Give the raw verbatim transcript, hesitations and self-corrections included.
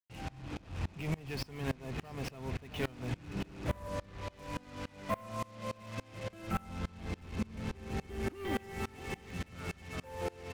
Give me just a minute, I promise I will take care of it.